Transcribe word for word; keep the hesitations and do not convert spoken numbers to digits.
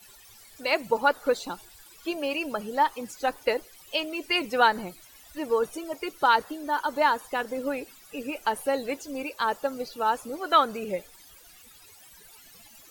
ਮੈਂ ਬਹੁਤ ਖੁਸ਼ ਹਾਂ ਕਿ ਮੇਰੀ ਮਹਿਲਾ ਇੰਸਟ੍ਰਕਟਰ ਇੰਨੀ ਧੀਰਜਵਾਨ ਹੈ। ਰਿਵਰਸਿੰਗ ਅਤੇ ਪਾਰਕਿੰਗ ਦਾ ਅਭਿਆਸ ਕਰਦੇ ਹੋਏ ਇਹ ਅਸਲ ਵਿੱਚ ਮੇਰੇ ਆਤਮ ਵਿਸ਼ਵਾਸ ਨੂੰ ਵਧਾਉਂਦੀ ਹੈ।